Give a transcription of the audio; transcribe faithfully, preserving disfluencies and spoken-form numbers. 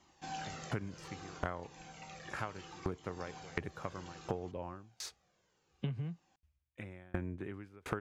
couldn't figure out how to do it the right way to cover my gold arms. Mm-hmm. And it was the first